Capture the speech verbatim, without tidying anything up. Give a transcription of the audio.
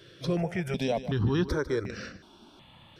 মুখোমুখি যদি আপনি হয়ে থাকেন